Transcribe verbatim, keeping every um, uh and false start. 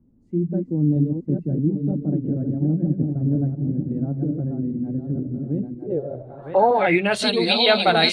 Cita con el especialista para que vayamos empezando la quimioterapia para eliminar esos bebés. Oh, hay una cirugía para